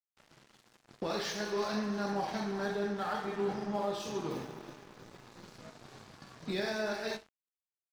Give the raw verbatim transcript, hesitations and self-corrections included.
وأشهد أن محمدًا عبده ورسوله. يا